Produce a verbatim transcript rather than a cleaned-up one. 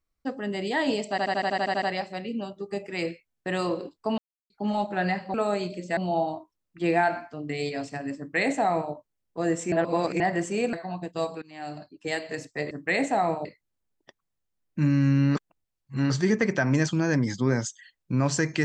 sorprendería y estaría feliz, ¿no? ¿Tú qué crees? Pero ¿cómo, cómo planeas hacerlo y que sea como llegar donde ella, o sea, de sorpresa o, o decir algo, es decir, como que todo planeado y que ella te espere sorpresa o... Mm, pues fíjate que también es una de mis dudas. No sé qué